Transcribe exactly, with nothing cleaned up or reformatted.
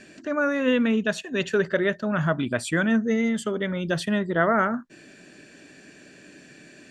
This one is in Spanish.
Tema de meditación, de hecho descargué hasta unas aplicaciones de, sobre meditaciones grabadas